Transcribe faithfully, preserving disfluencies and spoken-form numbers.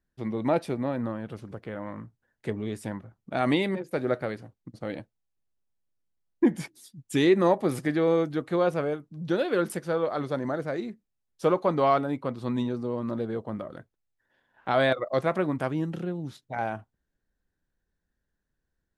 Son dos machos, ¿no? Y no, y resulta que era un, que Blue es hembra. A mí me estalló la cabeza, no sabía. Sí, no, pues es que yo, yo qué voy a saber. Yo no le veo el sexo a, lo- a los animales ahí. Solo cuando hablan y cuando son niños no, no le veo cuando hablan. A ver, otra pregunta bien rebuscada.